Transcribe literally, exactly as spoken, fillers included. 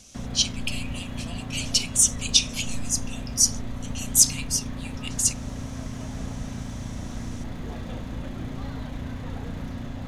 She became known for her paintings featuring flowers, ponds, and landscapes of New Mexico.